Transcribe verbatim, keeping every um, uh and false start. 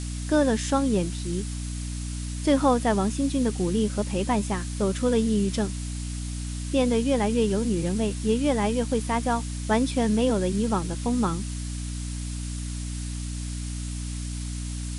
割了双眼皮。最后在王新军的鼓励和陪伴下，走出了抑郁症，变得越来越有女人味，也越来越会撒娇，完全没有了以往的锋芒。